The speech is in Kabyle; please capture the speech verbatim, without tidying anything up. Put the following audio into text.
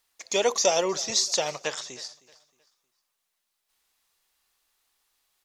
Tekker akk teɛrurt-is d taɛenqiqt-is.